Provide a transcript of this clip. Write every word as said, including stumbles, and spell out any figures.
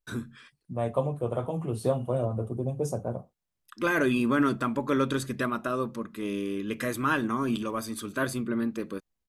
No hay como que otra conclusión, pues, donde tú tienes que sacar. Claro, y bueno, tampoco el otro es que te ha matado porque le caes mal, ¿no? Y lo vas a insultar, simplemente pues